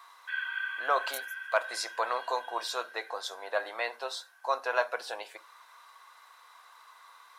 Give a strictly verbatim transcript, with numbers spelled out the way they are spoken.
Loki participó en un concurso de consumir alimentos contra la personificación